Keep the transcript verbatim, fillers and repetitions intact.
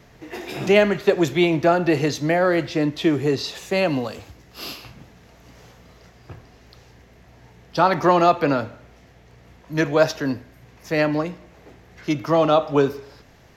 damage that was being done to his marriage and to his family. John had grown up in a Midwestern family. He'd grown up with